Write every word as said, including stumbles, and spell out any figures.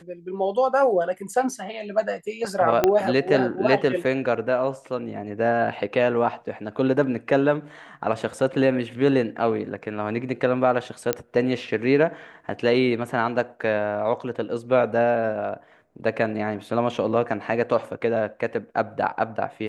بالموضوع ده، ولكن سانسا هي اللي بدأت يزرع هو جواها جواها ليتل جواها ليتل غل. فينجر ده اصلا يعني ده حكايه لوحده. احنا كل ده بنتكلم على شخصيات اللي هي مش فيلن قوي، لكن لو هنيجي نتكلم بقى على الشخصيات التانية الشريره، هتلاقي مثلا عندك آه، عقله الاصبع ده. ده كان يعني بسم الله ما شاء الله، كان حاجه تحفه كده، كاتب ابدع ابدع فيها.